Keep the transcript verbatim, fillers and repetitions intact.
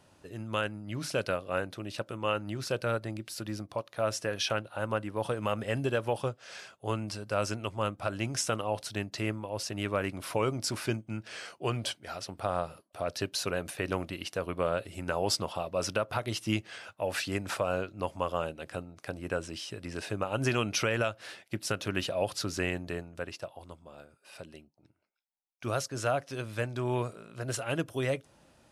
in meinen Newsletter reintun. Ich habe immer einen Newsletter, den gibt's zu diesem Podcast, der erscheint einmal die Woche, immer am Ende der Woche, und da sind nochmal ein paar Links dann auch zu den Themen aus den jeweiligen Folgen zu finden und ja, so ein paar paar Tipps oder Empfehlungen, die ich darüber hinaus noch habe. Also da packe ich die auf jeden Fall nochmal rein. Da kann kann jeder sich diese Filme ansehen, und einen Trailer gibt's natürlich auch zu sehen, den werde ich da auch nochmal verlinken. Du hast gesagt, wenn du, wenn das eine Projekt